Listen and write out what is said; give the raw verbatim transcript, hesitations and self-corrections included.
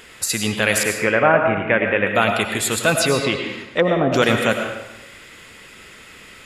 tassi di interesse più elevati, i ricavi delle banche più sostanziosi e una maggiore inflazione.